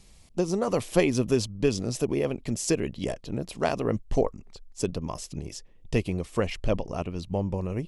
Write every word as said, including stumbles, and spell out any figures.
"There's another phase of this business that we haven't considered yet, and it's rather important," said Demosthenes, taking a fresh pebble out of his bonbonnerie.